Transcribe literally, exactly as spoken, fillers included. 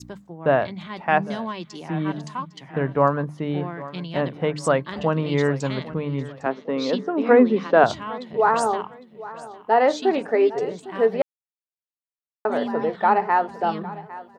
before and had no idea how to talk to her. Their dormancy, or any and other it takes like twenty years in between each testing. She it's some crazy stuff. Wow. wow, that is she pretty crazy. Because yeah, so they've got to have some